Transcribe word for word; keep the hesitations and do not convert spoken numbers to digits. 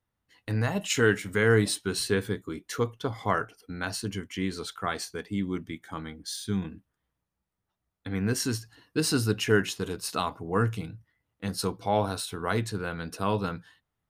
And that church very specifically took to heart the message of Jesus Christ that he would be coming soon. I mean, this is this is the church that had stopped working. And so Paul has to write to them and tell them,